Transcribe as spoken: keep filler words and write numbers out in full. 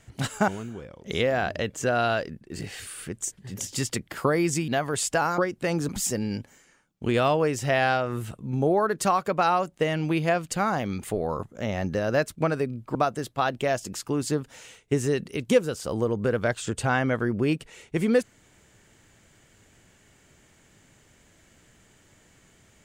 Going well. Yeah, it's uh, it's it's just a crazy, never stop. Great things, and we always have more to talk about than we have time for. And uh, that's one of the about this podcast exclusive is it it gives us a little bit of extra time every week. If you miss.